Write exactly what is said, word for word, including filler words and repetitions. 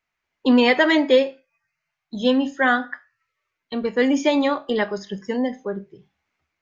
Inmediatamente, Jaime Franck empezó el diseño y la construcción del fuerte.